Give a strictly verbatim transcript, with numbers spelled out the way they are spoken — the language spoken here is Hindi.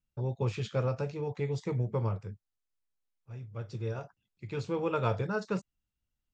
वो कोशिश कर रहा था कि वो केक उसके मुंह पे मार दे। भाई बच गया, क्योंकि उसमें वो लगाते हैं ना आजकल,